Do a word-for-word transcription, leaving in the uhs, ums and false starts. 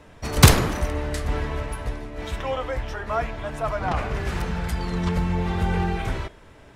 Scored a victory, mate. Let's have another.